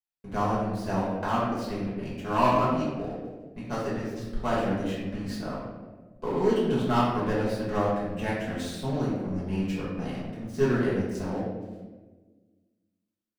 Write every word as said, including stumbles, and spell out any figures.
God himself out of the state of nature are unequal, because it is his pleasure they should be so. But religion does not forbid us to draw conjectures solely from the nature of man, considered in itself,